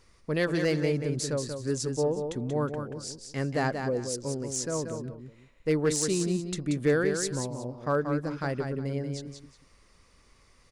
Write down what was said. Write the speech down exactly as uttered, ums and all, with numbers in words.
whenever they made themselves visible to mortals, and that was only seldom, they were seen to be very small, hardly the height of a man's